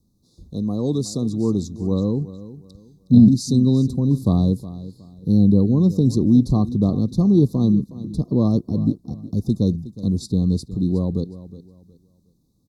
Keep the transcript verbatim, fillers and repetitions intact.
And my oldest son's word is grow. And he's single and twenty-five. And uh, one of the things that we talked about, now tell me if I'm, t- well, I, I, I think I understand this pretty well, but